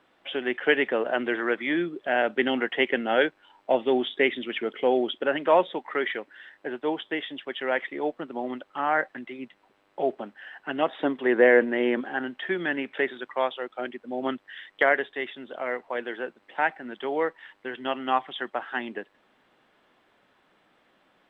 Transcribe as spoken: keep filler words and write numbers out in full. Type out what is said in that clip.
absolutely critical, and there's a review uh, being undertaken now of those stations which were closed. But I think also crucial is that those stations which are actually open at the moment are indeed open and not simply their name. And in too many places across our county at the moment, Garda stations are, while there's a plaque in the door, there's not an officer behind it.